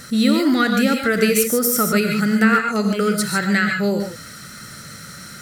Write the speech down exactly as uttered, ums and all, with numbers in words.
यो मध्य प्रदेशको सबैभन्दा अग्लो झरना हो।